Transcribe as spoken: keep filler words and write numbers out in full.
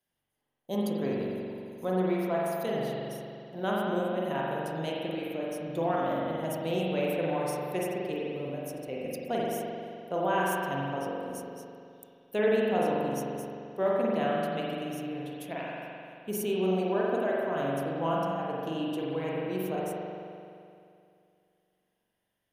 Integrative, when the reflex finishes, enough movement happened to make the reflex dormant and has made way for more sophisticated movements to take its place, the last ten puzzle pieces. thirty puzzle pieces, broken down to make it easier to track. You see, when we work with our clients, we want to have a gauge of where the reflex